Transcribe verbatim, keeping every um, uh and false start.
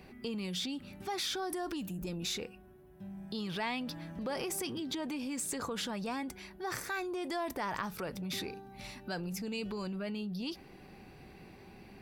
انرژی و شادابی دیده میشه. این رنگ باعث ایجاد حس خوشایند و خنده‌دار در افراد میشه و میتونه به عنوان یک